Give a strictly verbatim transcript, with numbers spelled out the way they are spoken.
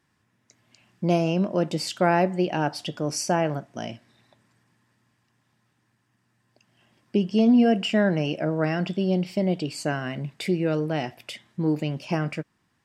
Name or describe the obstacle silently. Begin your journey around the infinity sign to your left, moving counter.